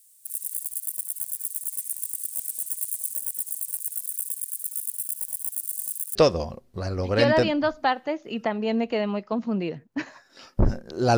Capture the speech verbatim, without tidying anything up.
Todo, la logré Yo la vi enten- en dos partes y también me quedé muy confundida. la